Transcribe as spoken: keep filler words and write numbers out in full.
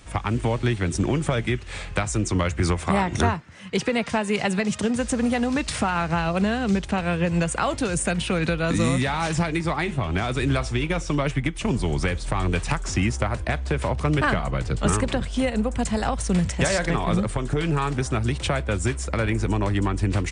verantwortlich, wenn es einen Unfall gibt? Das sind zum Beispiel so Fragen. Ja, klar. Ne? Ich bin ja quasi, also wenn ich drin sitze, bin ich ja nur Mitfahrer, oder? Mitfahrerin. Das Auto ist dann schuld oder so. Ja, ist halt nicht so einfach. Ne? Also in Las Vegas zum Beispiel gibt es schon so selbstfahrende Taxis. Da hat Aptiv auch dran mitgearbeitet. Ah, und ne? Es gibt auch hier in Wuppertal auch so eine Teststrecke. Ja, ja, genau. Also von Köln-Hahn bis nach Lichtscheid, da sitzt allerdings immer noch jemand hinterm